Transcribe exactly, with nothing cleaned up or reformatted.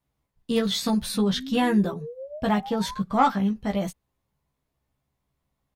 Eles são pessoas que andam. Para aqueles que correm, parece.